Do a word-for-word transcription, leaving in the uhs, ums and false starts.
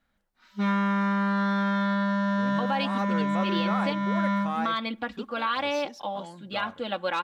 Ho vari tipi di esperienze, ma nel particolare ho studiato e lavorato